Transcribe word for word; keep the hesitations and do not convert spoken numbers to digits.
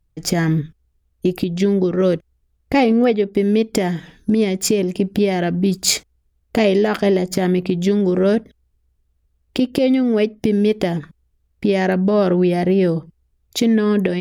cham. I Kijungu Road. Ka ing'wejo pi mita mia achiel gi piero abich. Ka iloke Lacham I Kijungu Road. Kikenyo ng'wej pi mita piero aboro wi ariyo. Chinodo